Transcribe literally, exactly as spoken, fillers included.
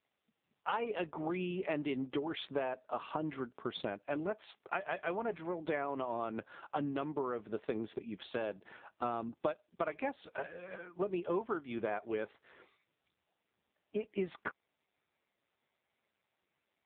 I agree and endorse that a hundred percent. And let's, I, I want to drill down on a number of the things that you've said. Um, but, but I guess, uh, let me overview that with, it is